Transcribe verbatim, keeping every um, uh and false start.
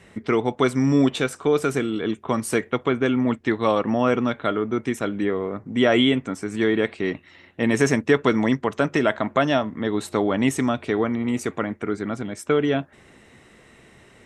introdujo pues muchas cosas, el, el concepto pues del multijugador moderno de Call of Duty salió de ahí, entonces yo diría que en ese sentido pues muy importante y la campaña me gustó buenísima, qué buen inicio para introducirnos en la historia.